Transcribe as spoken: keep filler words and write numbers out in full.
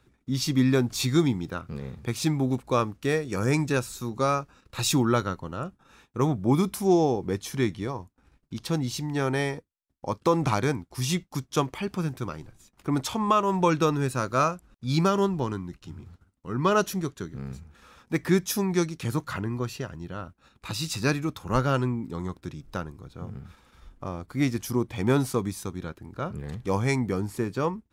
이십일 년 지금입니다. 네. 백신 보급과 함께 여행자 수가 다시 올라가거나 여러분 모두 투어 매출액이요. 이천이십 년에 어떤 달은 구십구 점 팔 퍼센트 마이너스. 그러면 천만 원 벌던 회사가 이만 원 버는 느낌이에요. 얼마나 충격적이었어요. 음. 근데 그 충격이 계속 가는 것이 아니라 다시 제자리로 돌아가는 영역들이 있다는 거죠. 음. 어, 그게 이제 주로 대면 서비스업이라든가 네. 여행 면세점,